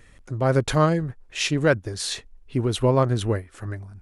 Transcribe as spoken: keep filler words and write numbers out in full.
and by the time she read this, he was well on his way from England.